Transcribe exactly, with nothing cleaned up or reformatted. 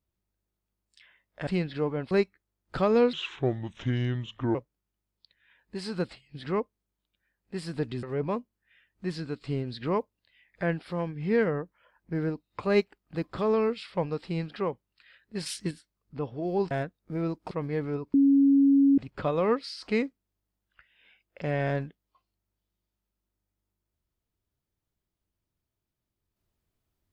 Themes group and click colors from the themes group. This is the themes group. This is the design ribbon. This is the themes group. And from here we will click the colors from the themes group. This is the whole, and we will from here we will the colors scheme, and